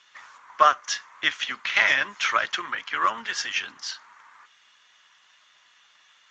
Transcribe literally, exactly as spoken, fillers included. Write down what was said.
But if you can, try to make your own decisions.